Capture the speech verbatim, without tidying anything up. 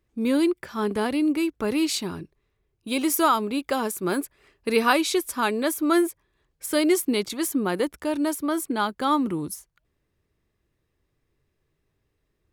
میٲنۍ خانٛدارنۍ گٔیہ پریشان ییٚلہ سۄ امریکہس منٛز رہٲیشہ ژھانٛڈنس منٛز سٲنس نیٚچوس مدد کرنس منٛز ناکام روٗز۔